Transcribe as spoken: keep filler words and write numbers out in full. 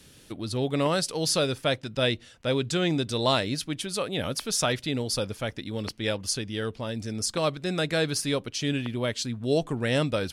it was organised. Also, the fact that they, they were doing the delays, which was, you know, it's for safety, and also the fact that you want us to be able to see the aeroplanes in the sky. But then they gave us the opportunity to actually walk around those